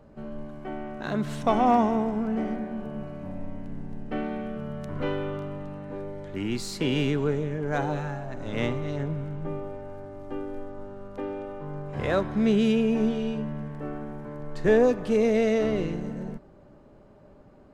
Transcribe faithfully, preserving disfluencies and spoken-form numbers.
I'm falling. Please see where I am. Help me to get